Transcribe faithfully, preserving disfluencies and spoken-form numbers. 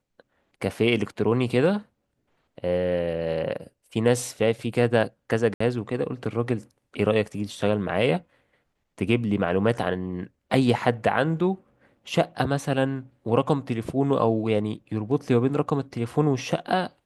كافيه الكتروني كده. آه في ناس في في كذا كذا جهاز وكده. قلت الراجل ايه رأيك تيجي تشتغل معايا، تجيب لي معلومات عن اي حد عنده شقة مثلا ورقم تليفونه، او يعني يربط لي ما بين رقم التليفون والشقة،